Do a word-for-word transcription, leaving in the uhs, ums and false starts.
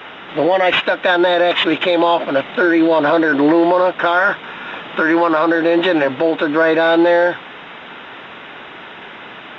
The one I stuck on that actually came off in a thirty-one hundred Lumina car, thirty-one hundred engine. They're bolted right on there.